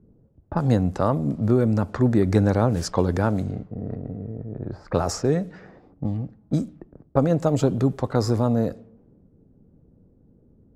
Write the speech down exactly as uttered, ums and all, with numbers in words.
Pamiętam, byłem na próbie generalnej z kolegami z klasy i pamiętam, że był pokazywany